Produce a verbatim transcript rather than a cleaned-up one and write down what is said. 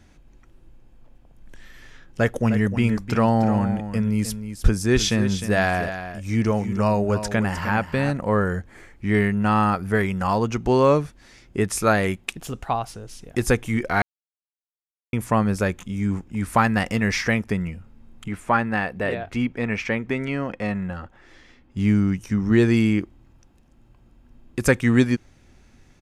Like when like you're when being you're thrown, thrown in these, in these positions, positions that, that you don't you know don't what's going to happen, happen or you're not very knowledgeable of. It's like it's the process. Yeah. It's like you I from is like you you find that inner strength in you. You find that that yeah. deep inner strength in you, and uh, you you really it's like you really